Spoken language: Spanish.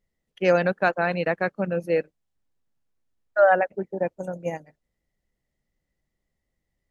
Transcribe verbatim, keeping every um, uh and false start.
Qué bueno que vas a venir acá a conocer toda la cultura colombiana.